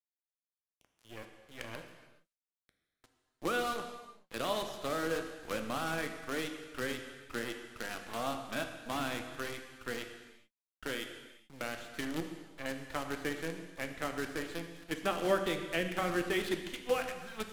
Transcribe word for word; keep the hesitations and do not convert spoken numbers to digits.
Yeah, yeah. Well, it all started when my great-great-great-grandpa met my great-great-great Mash two. End conversation, end conversation. It's not working. End conversation. Keep what?